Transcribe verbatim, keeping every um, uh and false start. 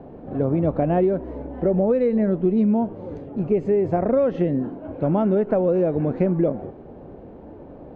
los vinos canarios, promover el enoturismo y que se desarrollen, tomando esta bodega como ejemplo,